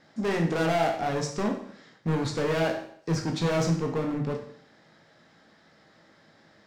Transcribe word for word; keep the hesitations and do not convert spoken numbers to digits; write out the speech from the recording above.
De entrar a, a esto, me gustaría escucharas un poco en un podcast